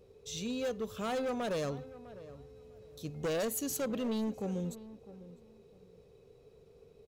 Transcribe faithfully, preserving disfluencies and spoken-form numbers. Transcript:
Dia do raio amarelo, que desce sobre mim como um